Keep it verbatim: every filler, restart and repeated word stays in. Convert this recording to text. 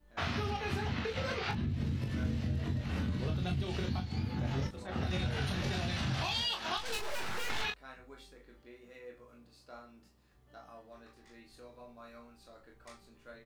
Bola tendang jauh ke depan. Terus saya pertandingan kind of wish they could be here, but understand that I wanted to be sort of on my own so I could concentrate.